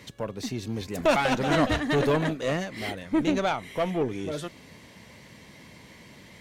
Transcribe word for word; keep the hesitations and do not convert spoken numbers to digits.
esport de sis més llampants, no, tothom, eh? Vale. Vinga, va, quan vulguis.